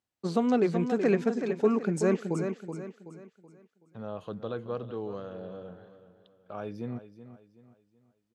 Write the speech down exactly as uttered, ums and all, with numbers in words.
نظمنا الإيفنتات اللي فاتت وكله كان زي الفل. احنا خد بالك برضو آه، عايزين